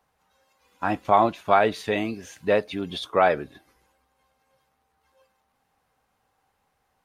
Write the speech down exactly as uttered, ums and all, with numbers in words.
I found five things that you described.